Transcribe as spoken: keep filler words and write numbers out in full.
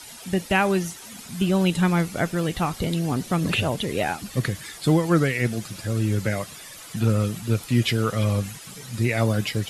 but that was the only time I've, I've really talked to anyone from the okay. shelter. Yeah. Okay. So what were they able to tell you about the the future of the Allied Church